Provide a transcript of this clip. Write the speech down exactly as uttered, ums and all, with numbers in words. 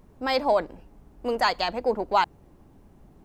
ไม่ทนมึงจ่ายแก๊ปให้กูทุกวัน